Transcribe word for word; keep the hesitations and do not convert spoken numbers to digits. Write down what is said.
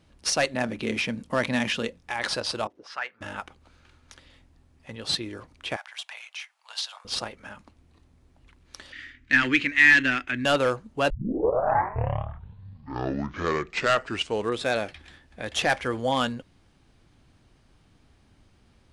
site navigation, or I can actually access it off the site map. And you'll see your chapters page listed on the site map. Now we can add uh, another web. Now we've had a chapters folder. Let's add a, a chapter one.